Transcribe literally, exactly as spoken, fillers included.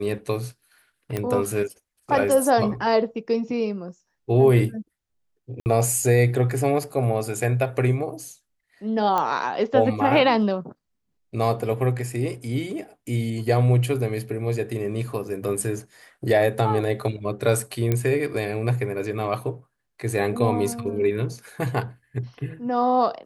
nietos. Uf, Entonces, ¿cuántos ¿sabes? son? A ver si coincidimos. ¿Cuántos Uy, son? no sé, creo que somos como sesenta primos No, estás o más. exagerando. No, te lo juro que sí. Y, y ya muchos de mis primos ya tienen hijos. Entonces, ya también hay como otras quince de una generación abajo que serán como mis No, sobrinos. no,